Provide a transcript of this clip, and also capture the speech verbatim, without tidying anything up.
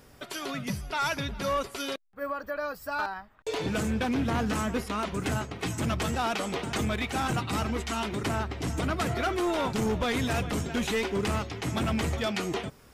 ఇస్తాడు Jose birthday వస్తా London లా లాడు సాగురా మన బంగారం అమెరికాల ఆర్మ్ స్ట్రాంగ్ రా మన వజ్రము దుబాయ్ లా దుడ్డు షేకురా మన ముత్యము